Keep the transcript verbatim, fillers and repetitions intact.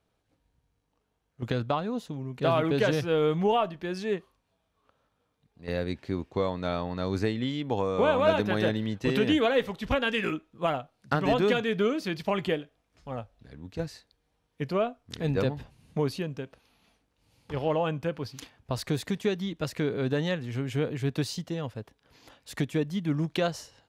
Lucas Barrios ou Lucas non, du Lucas P S G euh, Moura du P S G. Et avec euh, quoi on a, on a oseille libre, euh, ouais, on voilà, a des moyens limités. On te dit, voilà, il faut que tu prennes un des deux. Voilà. Tu un peux des prendre deux qu'un des deux, c'est, tu prends lequel voilà. Bah, Lucas. Et toi Ntep. Moi aussi Ntep. Et Roland Ntep aussi. Parce que ce que tu as dit, parce que euh, Daniel, je, je, je vais te citer en fait. Ce que tu as dit de Lucas